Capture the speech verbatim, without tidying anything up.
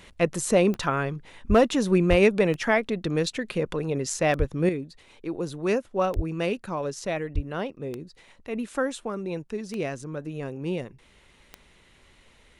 At the same time, much as we may have been attracted to Mister Kipling and his Sabbath moods, it was with what we may call his Saturday night moods that he first won the enthusiasm of the young men.